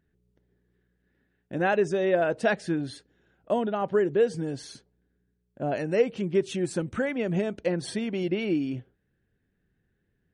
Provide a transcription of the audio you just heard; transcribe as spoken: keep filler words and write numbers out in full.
And that is a uh, Texas owned and operated business. Uh, and they can get you some premium hemp and C B D